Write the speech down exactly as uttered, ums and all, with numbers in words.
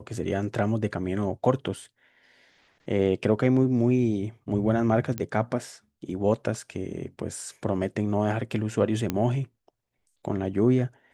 que serían tramos de camino cortos. Eh, creo que hay muy, muy, muy buenas marcas de capas y botas que pues prometen no dejar que el usuario se moje con la lluvia.